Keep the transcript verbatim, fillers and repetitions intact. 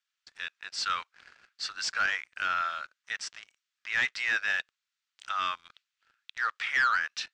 and, and so so this guy, uh, it's the the idea that um, you're a parent